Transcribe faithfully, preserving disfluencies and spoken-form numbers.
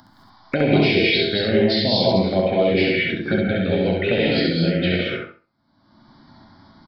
Memberships vary in size and population depending on their place in nature.